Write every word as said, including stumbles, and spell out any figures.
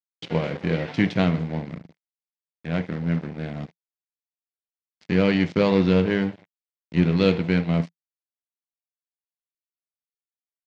wife, yeah, two-timing woman. Yeah, I can remember now. See all you fellas out here? You'd have loved to be in my